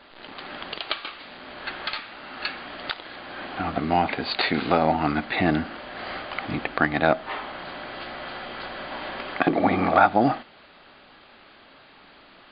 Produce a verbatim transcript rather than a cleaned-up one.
Now the moth is too low on the pin. I need to bring it up at wing level.